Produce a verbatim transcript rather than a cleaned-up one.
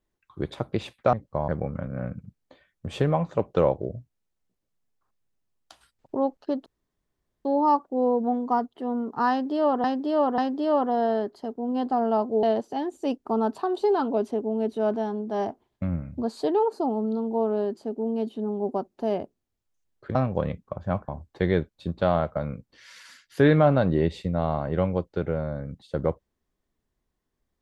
그게 찾기 쉽다니까 해보면은 좀 실망스럽더라고. 그렇기도 하고 뭔가 좀 아이디어를 아이디어를 아이디어를 제공해 달라고 센스 있거나 참신한 걸 제공해 줘야 되는데 음, 뭔가 실용성 없는 거를 제공해 주는 것 같아. 그냥 하는 거니까 생각해. 되게 진짜 약간 쓸만한 예시나 이런 것들은 진짜 몇